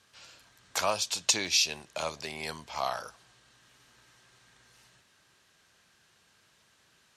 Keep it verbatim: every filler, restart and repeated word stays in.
Constitution of the empire.